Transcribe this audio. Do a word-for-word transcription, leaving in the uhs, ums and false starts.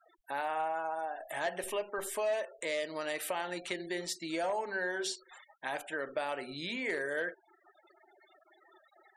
uh, had to flip her foot. And when I finally convinced the owners, after about a year,